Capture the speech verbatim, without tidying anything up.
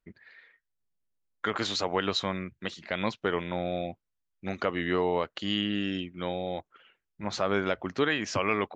Creo que sus abuelos son mexicanos, pero no, nunca vivió aquí, no, no sabe de la cultura y solo lo